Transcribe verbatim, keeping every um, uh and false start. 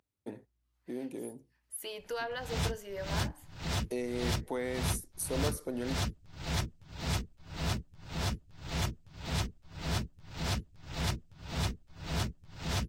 Bien, qué bien, qué bien. Sí, ¿tú hablas otros idiomas? Eh, pues solo español.